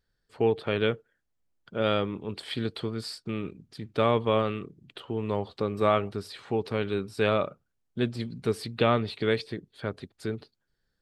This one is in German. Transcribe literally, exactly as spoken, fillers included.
Vorurteile. Ähm, und viele Touristen, die da waren, tun auch dann sagen, dass die Vorurteile sehr, ne, die, dass sie gar nicht gerechtfertigt sind.